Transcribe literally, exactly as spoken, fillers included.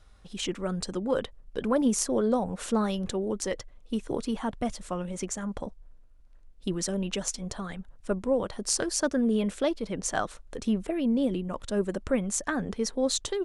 He should run to the wood, but when he saw Long flying towards it, he thought he had better follow his example. He was only just in time, for Broad had so suddenly inflated himself that he very nearly knocked over the prince and his horse too.